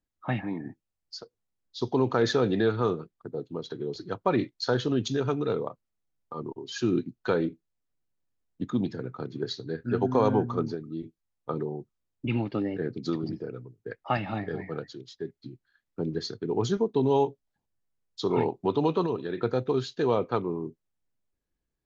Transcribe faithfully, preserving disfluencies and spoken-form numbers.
はいはいはい。さそこの会社はにねんはん働きましたけど、やっぱり最初のいちねんはんぐらいは、あの、週いっかい行くみたいな感じでしたね。うーで、他はもう完ん。全に、あの、リモートでっえっと、ズームみてことですか？たいなもので、はいはいえーおはいはい。話をしてっていう感じでしたけど、お仕事の、そはい。の、もともとのやり方としては、多分、